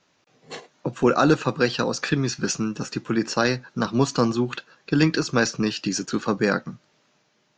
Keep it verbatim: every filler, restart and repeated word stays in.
Obwohl alle Verbrecher aus Krimis wissen, dass die Polizei nach Mustern sucht, gelingt es meist nicht, diese zu verbergen.